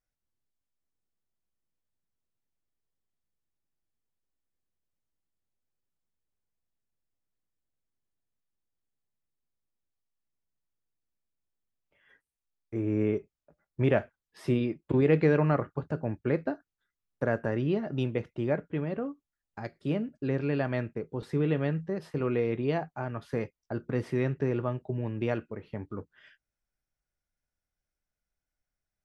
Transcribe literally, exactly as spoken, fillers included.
Eh, Mira, si tuviera que dar una respuesta completa, trataría de investigar primero a quién leerle la mente. Posiblemente se lo leería a, no sé, al presidente del Banco Mundial, por ejemplo.